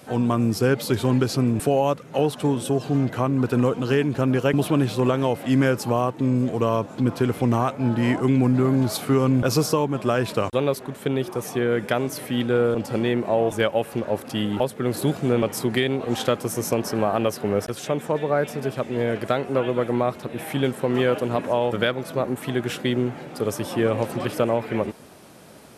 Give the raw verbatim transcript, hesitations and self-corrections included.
und man selbst sich so ein bisschen vor Ort aussuchen kann, mit den Leuten reden kann. Direkt muss man nicht so lange auf E-Mails warten oder mit Telefonaten, die irgendwo nirgends führen. Es ist damit leichter. Besonders gut finde ich, dass hier ganz viele Unternehmen auch sehr offen auf die Ausbildungssuchenden zugehen, anstatt dass es sonst immer andersrum ist. Das ist schon vorbereitet. Ich habe mir Gedanken darüber gemacht, habe mich viel informiert und habe auch Bewerbungsmappen viele geschrieben, sodass ich hier hoffentlich dann auch jemanden